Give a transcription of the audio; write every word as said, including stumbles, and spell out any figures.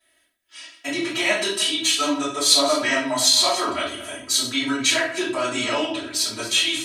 And he began to teach them that the Son of Man must suffer many things and be rejected by the elders and the chief